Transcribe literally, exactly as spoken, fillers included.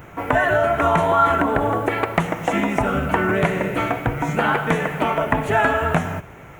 Let her go on home. She's underage. She's not fit for the future.